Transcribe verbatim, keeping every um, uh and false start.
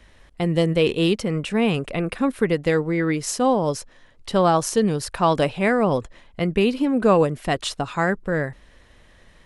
And then they ate and drank and comforted their weary souls, till Alcinous called a herald and bade him go and fetch the harper.